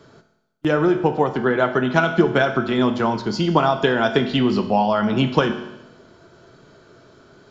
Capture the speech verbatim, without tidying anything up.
Yeah, really put forth a great effort. You kind of feel bad for Daniel Jones because he went out there and I think he was a baller. I mean, he played